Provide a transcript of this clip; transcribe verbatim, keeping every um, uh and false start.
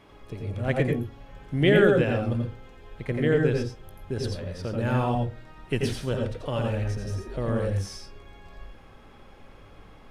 thinking. But I can mirror them. I can mirror this this way. So now it's flipped on axis, or it's